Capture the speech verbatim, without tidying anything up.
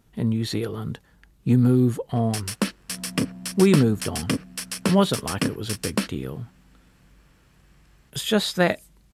in New Zealand, you move on. We moved on. It wasn't like it was a big deal. It's just that